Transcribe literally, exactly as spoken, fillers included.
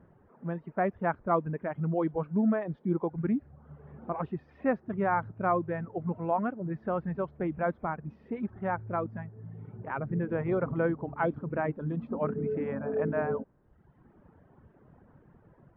Op het moment dat je vijftig jaar getrouwd bent, dan krijg je een mooie bos bloemen en dan stuur ik ook een brief. Maar als je zestig jaar getrouwd bent of nog langer, want er zijn zelfs twee bruidsparen die zeventig jaar getrouwd zijn. Ja, dan vinden we het heel erg leuk om uitgebreid een lunch te organiseren. En, uh,